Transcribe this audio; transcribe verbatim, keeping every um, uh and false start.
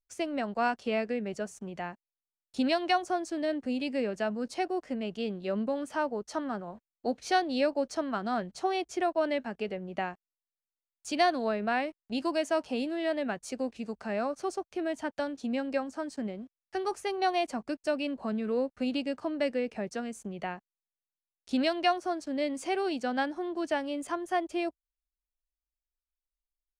생명과 계약을 맺었습니다. 김연경 선수는 V리그 여자부 최고 금액인 연봉 사억 오천만 원, 옵션 이억 오천만 원, 총액 칠억 원을 받게 됩니다. 지난 오월 말 미국에서 개인 훈련을 마치고 귀국하여 소속팀을 찾던 김연경 선수는 한국생명의 적극적인 권유로 V리그 컴백을 결정했습니다. 김연경 선수는 새로 이전한 홈구장인 삼산체육